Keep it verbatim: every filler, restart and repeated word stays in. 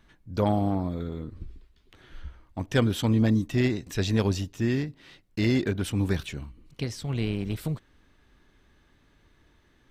dans, euh, en termes de son humanité, de sa générosité et de son ouverture. Quelles sont les, les fonctions